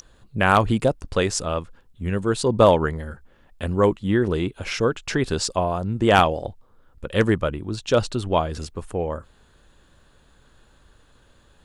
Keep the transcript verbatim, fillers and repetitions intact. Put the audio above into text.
Now he got the place of universal bell ringer, and wrote yearly a short treatise on the owl, but everybody was just as wise as before.